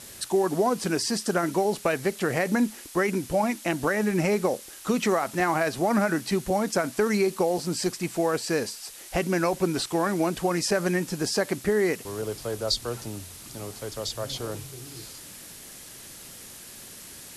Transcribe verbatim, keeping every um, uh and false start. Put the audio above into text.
Scored once and assisted on goals by Victor Hedman, Braden Point, and Brandon Hagel. Kucherov now has one hundred two points on thirty-eight goals and sixty-four assists. Hedman opened the scoring one twenty-seven into the second period. We really played desperate, and you know we played to our structure. And